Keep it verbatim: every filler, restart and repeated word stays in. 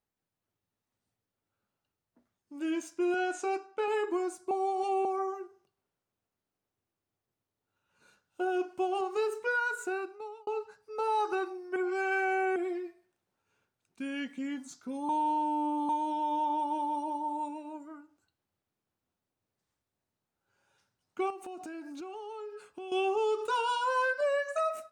This blessed babe was born upon this blessed moon, Mother Mary, taking scorn. Comfort and joy, oh, tidings of